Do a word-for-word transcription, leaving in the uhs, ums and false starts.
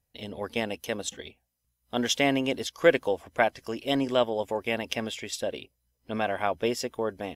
in organic chemistry. Understanding it is critical for practically any level of organic chemistry study, no matter how basic or advanced.